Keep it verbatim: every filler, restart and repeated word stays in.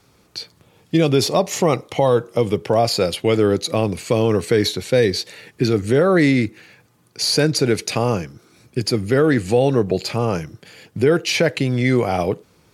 You know, this upfront part of the process, whether it's on the phone or face-to-face, is a very sensitive time. It's a very vulnerable time. They're checking you out.